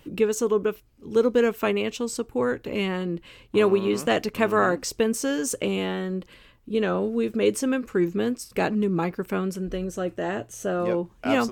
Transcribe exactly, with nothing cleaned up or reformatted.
give us a little bit, little bit of financial support. And, you know, mm-hmm. we use that to cover mm-hmm. our expenses. And, you know, we've made some improvements, gotten new microphones and things like that. So, yep, you know,